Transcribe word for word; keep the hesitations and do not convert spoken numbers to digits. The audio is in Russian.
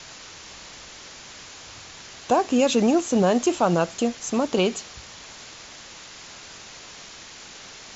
Так я женился на антифанатке смотреть